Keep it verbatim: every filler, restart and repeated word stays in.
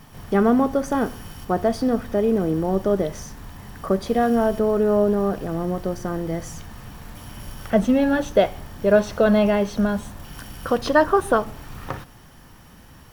山本さん、私の二人の妹です。こちらが同僚の山本さんです。はじめまして。よろしくお願いします。こちらこそ。